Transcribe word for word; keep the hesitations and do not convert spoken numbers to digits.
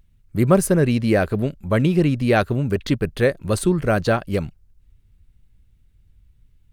விமர்சன ரீதியாகவும், வணிக ரீதியாகவும் வெற்றி பெற்ற வசூல் ராஜா எம்.